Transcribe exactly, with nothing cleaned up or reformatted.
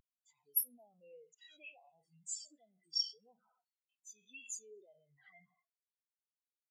자, 이 속마음을 상대히 알아주는 친구라는 뜻이고요. 지기지으라는 한